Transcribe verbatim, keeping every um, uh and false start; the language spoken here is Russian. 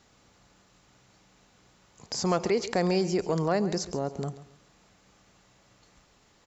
смотреть комедии онлайн бесплатно